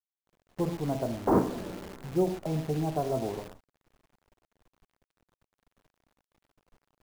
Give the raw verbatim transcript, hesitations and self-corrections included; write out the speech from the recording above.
Fortunatamente, Jo è impegnata al lavoro.